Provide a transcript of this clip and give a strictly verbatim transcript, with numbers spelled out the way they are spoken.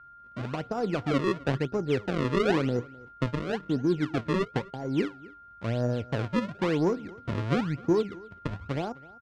La bataille de la Floride, je pensais pas dire ça un jour, mais c'est vrai que ces deux équipes-là sont alliées. Euh, ça joue du fairwood, ça joue du coude, ça frappe.